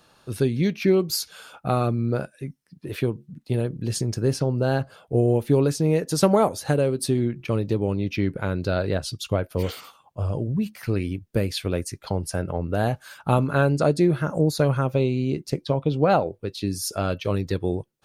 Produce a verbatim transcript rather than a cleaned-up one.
the YouTubes, um, if you're, you know, listening to this on there, or if you're listening it to somewhere else, head over to Johnny Dibble on YouTube and, uh, yeah, subscribe for uh, weekly bass related content on there. Um, and I do ha- also have a TikTok as well, which is uh, Johnny Dibble